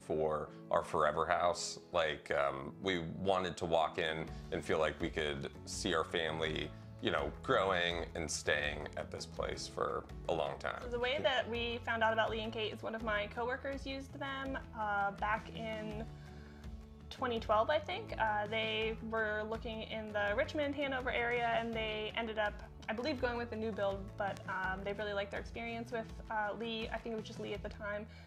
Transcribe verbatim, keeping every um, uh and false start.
for our forever house. Like um, we wanted to walk in and feel like we could see our family, you know, growing and staying at this place for a long time. The way that we found out about Lee and Kate is one of my coworkers used them uh, back in twenty twelve, I think. Uh, they were looking in the Richmond, Hanover area, and they ended up, I believe, going with a new build, but um, they really liked their experience with uh, Lee. I think it was just Lee at the time.